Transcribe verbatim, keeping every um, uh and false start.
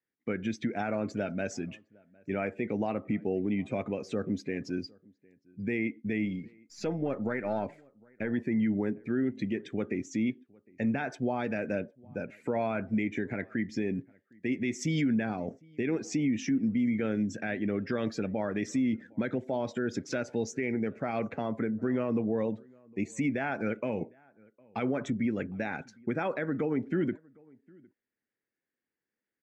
But just to add on to that message, you know, I think a lot of people, when you talk about circumstances, they they somewhat write off everything you went through to get to what they see. And that's why that that that fraud nature kind of creeps in. They they see you now. They don't see you shooting B B guns at, you know, drunks in a bar. They see Michael Foster, successful, standing there, proud, confident, bring on the world. They see that. They're like, oh, I want to be like that, without ever going through the